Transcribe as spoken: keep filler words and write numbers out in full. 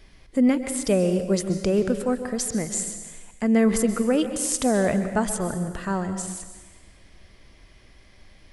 The next day was the day before Christmas, and there was a great stir and bustle in the palace.